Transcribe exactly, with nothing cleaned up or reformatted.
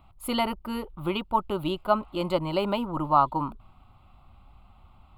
சிலருக்கு விழிப்பொட்டு வீக்கம் என்ற நிலைமை உருவாகும்.